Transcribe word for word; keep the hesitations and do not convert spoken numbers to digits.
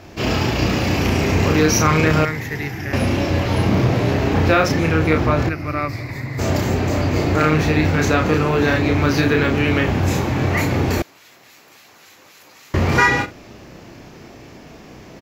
और ये सामने हरम शरीफ है। पचास मीटर के फासले पर आप हरम शरीफ में दाखिल हो जाएंगे, मस्जिद नबवी में।